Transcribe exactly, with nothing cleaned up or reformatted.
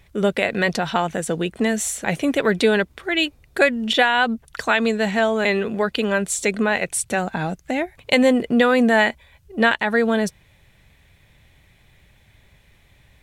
look at mental health as a weakness. I think that we're doing a pretty good job climbing the hill and working on stigma. It's still out there. And then knowing that not everyone is